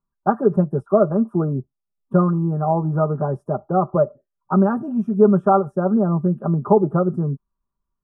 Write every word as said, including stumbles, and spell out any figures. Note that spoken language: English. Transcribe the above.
that could have tanked the score. Thankfully, Tony and all these other guys stepped up. But, I mean, I think you should give him a shot at seventy. I don't think – I mean, Colby Covington